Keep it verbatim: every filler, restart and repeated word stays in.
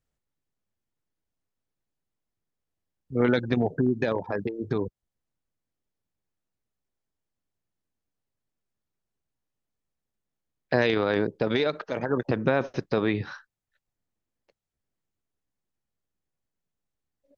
يقول لك دي مفيدة وحديد و- ايوه ايوه. طب ايه اكتر حاجة بتحبها في الطبيخ؟